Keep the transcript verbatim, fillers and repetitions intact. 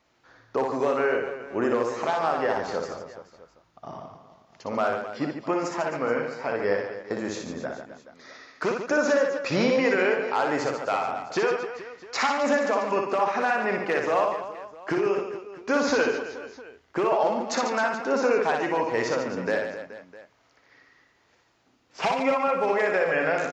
또 그거를 우리로 사랑하게 하셔서 어, 정말 기쁜 삶을 살게 해주십니다. 그 뜻의 비밀을 알리셨다. 즉 창세 전부터 하나님께서 그 뜻을, 그 엄청난 뜻을 가지고 계셨는데 성경을 보게 되면은